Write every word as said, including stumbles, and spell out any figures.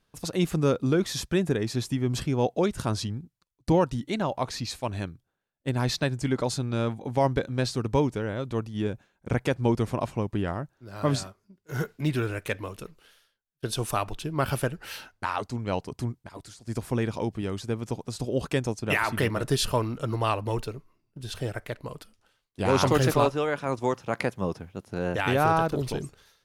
Dat was een van de leukste sprintraces die we misschien wel ooit gaan zien. Door die inhaalacties van hem. En hij snijdt natuurlijk als een uh, warm mes door de boter. Hè, door die uh, raketmotor van afgelopen jaar. Nou, maar ja, z- niet door de raketmotor. Dat is zo'n fabeltje, maar ga verder. Nou, toen wel. Toen, nou, toen stond hij toch volledig open, Joost. Dat, hebben we toch, dat is toch ongekend dat we daar Ja, oké, okay, maar het is gewoon een normale motor. Het is geen raketmotor. Ja, Joost stoort zich altijd heel erg aan het woord raketmotor. Dat, uh... Ja, ja, dat onzin.